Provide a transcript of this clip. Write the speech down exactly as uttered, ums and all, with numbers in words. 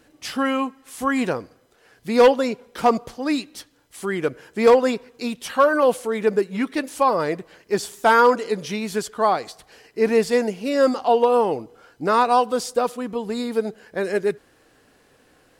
true freedom, the only complete freedom, the only eternal freedom that you can find is found in Jesus Christ. It is in Him alone, not all the stuff we believe in. And, and it,